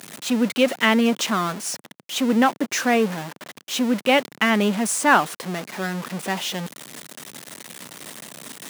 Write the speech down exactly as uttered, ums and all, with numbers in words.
She would give Annie a chance. She would not betray her. She would get Annie herself to make her own confession.